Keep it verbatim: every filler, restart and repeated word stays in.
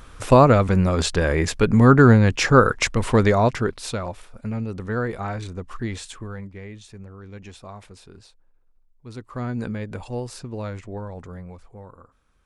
thought of in those days, but murder in a church before the altar itself and under the very eyes of the priests who were engaged in their religious offices was a crime that made the whole civilized world ring with horror.